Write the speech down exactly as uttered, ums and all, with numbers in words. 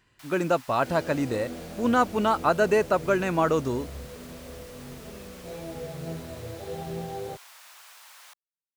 ಗಳಿಂದ ಪಾಠ ಕಲಿದೆ ಪುನಃ ಪುನಃ ಅದದೇ ತಪ್ಪುಗಳ್ನೇ ಮಾಡೋದು